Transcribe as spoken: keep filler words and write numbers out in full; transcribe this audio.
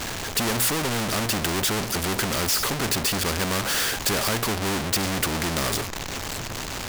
Die empfohlenen Antidote wirken als kompetitiver Hemmer der Alkoholdehydrogenase.